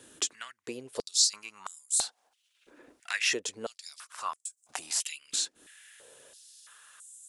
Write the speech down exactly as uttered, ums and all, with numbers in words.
not painful to Singing Mouse. I should not have thought these things.